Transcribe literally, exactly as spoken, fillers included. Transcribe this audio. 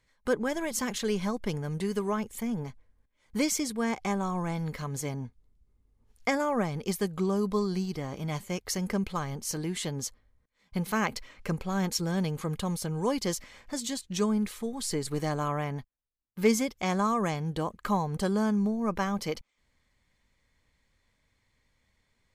but whether it's actually helping them do the right thing. This is where L R N comes in. L R N is the global leader in ethics and compliance solutions. In fact, Compliance Learning from Thomson Reuters has just joined forces with L R N. Visit L R N dot com to learn more about it